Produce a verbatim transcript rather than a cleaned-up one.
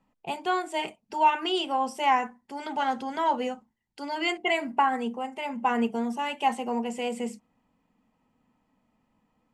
Entonces, tu amigo, o sea, tú, no- bueno, tu novio, tu novio entra en pánico, entra en pánico, no sabe qué hacer, como que se desespera.